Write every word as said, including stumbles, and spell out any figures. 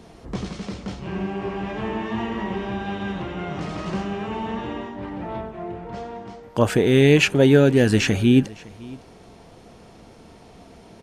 قاف عشق و یادی از شهید